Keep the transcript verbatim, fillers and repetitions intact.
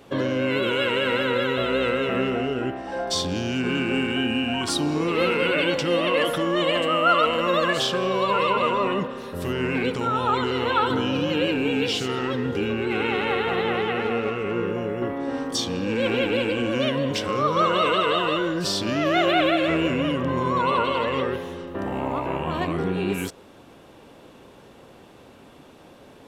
心随着歌声飞到了你身边，清晨醒来把你